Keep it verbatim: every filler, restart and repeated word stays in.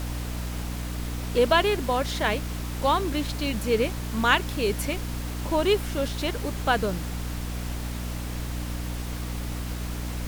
এবারের বর্ষায় কম বৃষ্টির জেরে মার খেয়েছে খরিফ শস্যের উৎপাদন।